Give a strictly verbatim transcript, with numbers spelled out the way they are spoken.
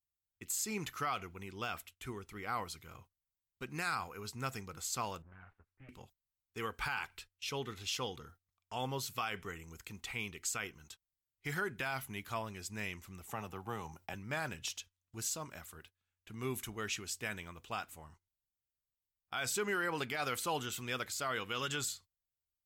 It seemed crowded when he left two or three hours ago, but now it was nothing but a solid mass of people. They were packed, shoulder to shoulder, almost vibrating with contained excitement. He heard Daphne calling his name from the front of the room and managed, with some effort, to move to where she was standing on the platform. "I assume you were able to gather soldiers from the other Casario villages?"